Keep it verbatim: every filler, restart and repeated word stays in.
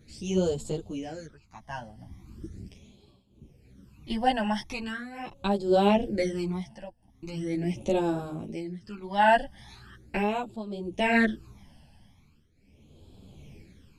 surgido de ser cuidado y rescatado, ¿no? Y bueno, más que nada, ayudar desde nuestro, desde nuestra, desde nuestro lugar a fomentar